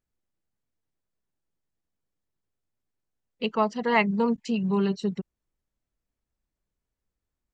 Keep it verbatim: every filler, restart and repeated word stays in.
এই কথাটা একদম ঠিক বলেছো তুমি।